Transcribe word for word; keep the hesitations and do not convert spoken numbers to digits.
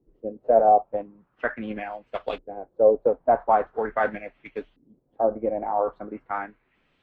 and set up and check an email and stuff like that. So, so that's why it's forty-five minutes, because it's hard to get an hour of somebody's time.